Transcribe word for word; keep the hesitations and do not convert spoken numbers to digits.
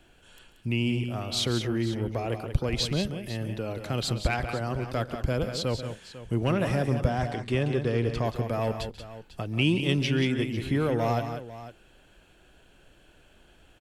knee uh, surgery, robotic replacement, and uh, kind of some background with Doctor Pettit. So we wanted to have him back again today to talk about a knee injury that you hear a lot